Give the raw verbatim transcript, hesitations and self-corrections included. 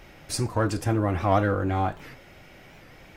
Some cards that tend to run hotter or not.